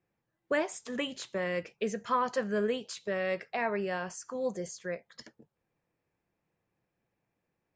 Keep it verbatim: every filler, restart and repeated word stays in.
West Leechburg is a part of the Leechburg Area School District.